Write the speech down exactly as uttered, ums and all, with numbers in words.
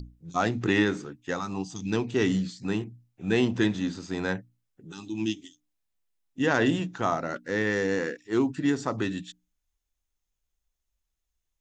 da empresa, que ela não sabe nem o que é isso, nem, nem entende isso, assim, né? Dando um migué. E aí, cara, é, eu queria saber de ti.